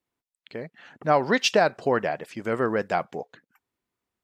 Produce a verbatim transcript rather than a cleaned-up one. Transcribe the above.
Okay. Now, Rich Dad, Poor Dad, if you've ever read that book,